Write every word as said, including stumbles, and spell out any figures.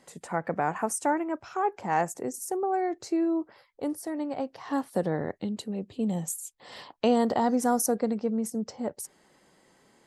to talk about how starting a podcast is similar to inserting a catheter into a penis. And Abby's also going to give me some tips.